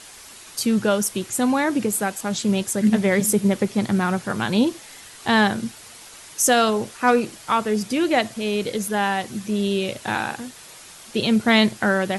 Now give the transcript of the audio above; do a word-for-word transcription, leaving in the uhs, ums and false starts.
to go speak somewhere because that's how she makes like a very significant amount of her money. Um, so how authors do get paid is that the uh, the imprint or the